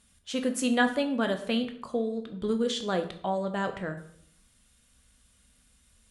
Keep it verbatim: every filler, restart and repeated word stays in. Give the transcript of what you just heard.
She could see nothing but a faint, cold, bluish light all about her.